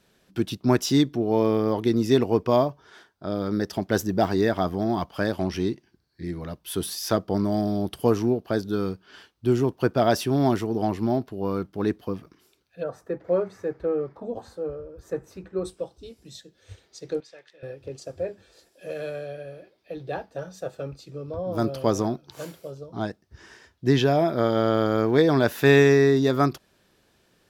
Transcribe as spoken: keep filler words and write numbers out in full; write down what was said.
Petite moitié pour, heu, organiser le repas, heu, mettre en place des barrières avant, après, ranger et voilà. Ce ça pendant trois jours, presque de deux jours de préparation, un jour de rangement pour, heu, pour l'épreuve. Alors cette épreuve, cette, heu, course, heu, cette cyclo-sportive puisque c'est comme ça que qu'elle s'appelle, heu, elle date, hein, ça fait un petit moment, heu, vingt-trois ans. vingt-trois ans. Ouais. Déjà, heu, ouais, on l'a fait il y a vingt